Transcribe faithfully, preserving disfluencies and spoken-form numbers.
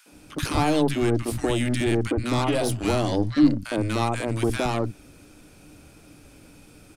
Kyle do it before you did it, but not as well, and not and without